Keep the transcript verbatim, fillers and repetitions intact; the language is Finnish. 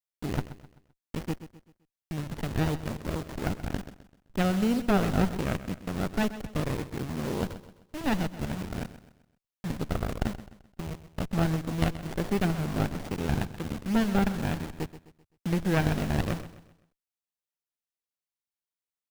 ja sitten äiti on koulutyöpäin. Siellä on niin paljon asioita, mitkä vaan kaikki korjautuu mulle. Minä hetkellä hyvä. Niin tavallaan. Että mä oon niin miettinyt sitä sydänhommaa sillä, että mä en varsinaisesti nykyään enää